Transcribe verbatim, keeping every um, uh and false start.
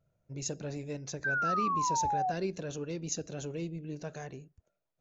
Vicepresident, secretari, vicesecretari, tresorer, vicetresorer i bibliotecari.